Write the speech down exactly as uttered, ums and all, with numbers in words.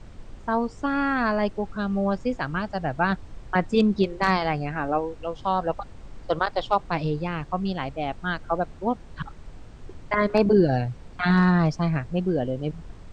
ซัลซาอะไร Guacamole ที่สามารถจะแบบว่ามาจิ้มกินได้อะไรอย่างเงี้ยค่ะเราเราชอบแล้วก็ส่วนมากจะชอบปาเอญ่าเขามีหลายแบบมากเขาแบบโอ้ได้ไม่เบื่อใช่ใช่ค่ะไม่เบื่อเลยไม่